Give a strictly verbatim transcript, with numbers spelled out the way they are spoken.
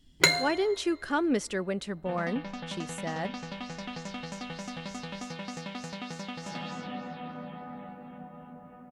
"Why didn't you come, Mister Winterbourne?" she said.